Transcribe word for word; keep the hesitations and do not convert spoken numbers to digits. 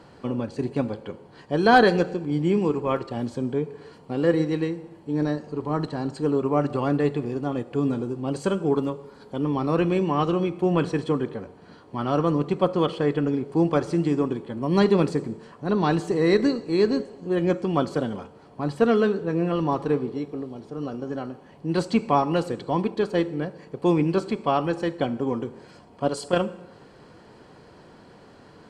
മത്സരിക്കാൻ പറ്റും. എല്ലാ രംഗത്തും ഇനിയും ഒരുപാട് ചാൻസ് ഉണ്ട്. നല്ല രീതിയിൽ ഇങ്ങനെ ഒരുപാട് ചാൻസുകൾ ഒരുപാട് ജോയിൻ്റ് ആയിട്ട് വരുന്നതാണ് ഏറ്റവും നല്ലത്. മത്സരം കൂടുന്നു. കാരണം മനോരമയും മാതൃഭൂമി ഇപ്പവും മത്സരിച്ചുകൊണ്ടിരിക്കുകയാണ്. മനോരമ നൂറ്റിപ്പത്ത് വർഷമായിട്ടുണ്ടെങ്കിൽ ഇപ്പവും പരസ്യം ചെയ്തുകൊണ്ടിരിക്കുകയാണ്, നന്നായിട്ട് മത്സരിക്കുന്നു. അങ്ങനെ മത്സ ഏത് ഏത് രംഗത്തും മത്സരങ്ങളാണ്. മത്സരമുള്ള രംഗങ്ങൾ മാത്രമേ വിജയിക്കുള്ളൂ. മത്സരം നല്ലതിനാണ്. ഇൻഡസ്ട്രി പാർട്ട്നേഴ്സായിട്ട് കോമ്പറ്റീറ്റേഴ്സായിട്ട് എപ്പോഴും ഇൻഡസ്ട്രി പാർട്ട്നേഴ്സായിട്ട് കണ്ടുകൊണ്ട് പരസ്പരം